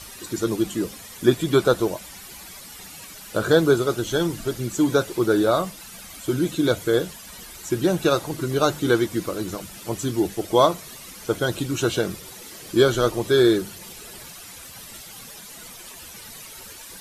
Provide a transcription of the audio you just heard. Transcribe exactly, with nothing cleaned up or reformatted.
parce que c'est sa nourriture, l'étude de ta Torah. La reine Bezrat Hashem, vous faites une Seudat Odaya, celui qui l'a fait, c'est bien qu'il raconte le miracle qu'il a vécu, par exemple, en Tzibour. Pourquoi? Ça fait un Kiddush Hashem. Hier, j'ai raconté